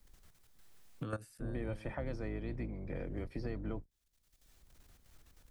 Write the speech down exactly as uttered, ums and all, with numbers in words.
بس بيبقى في حاجة زي ريدنج، بيبقى في زي بلوك